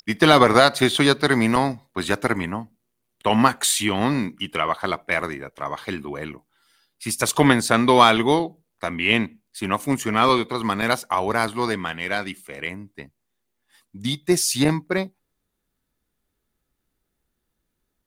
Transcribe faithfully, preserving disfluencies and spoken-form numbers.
Dite la verdad, si eso ya terminó, pues ya terminó. Toma acción y trabaja la pérdida, trabaja el duelo. Si estás comenzando algo, también. Si no ha funcionado de otras maneras, ahora hazlo de manera diferente. Dite siempre